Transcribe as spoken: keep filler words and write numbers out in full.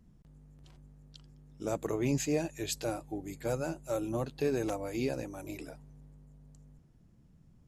La provincia está ubicada al norte de la bahía de Manila.